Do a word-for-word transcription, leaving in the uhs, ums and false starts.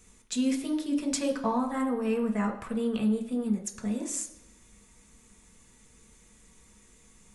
Do you think you can take all that away without putting anything in its place?